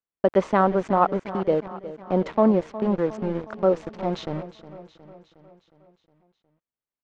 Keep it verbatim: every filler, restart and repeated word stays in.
but the sound was not repeated. Antonia's fingers needed close attention.